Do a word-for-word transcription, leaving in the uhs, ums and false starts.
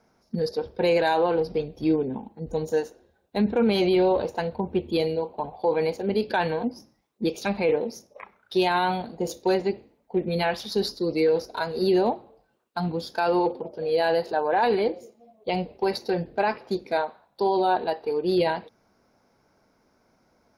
nuestros pregrado a los veintiuno. Entonces, en promedio, están compitiendo con jóvenes americanos y extranjeros que han, después de culminar sus estudios, han ido, han buscado oportunidades laborales y han puesto en práctica toda la teoría.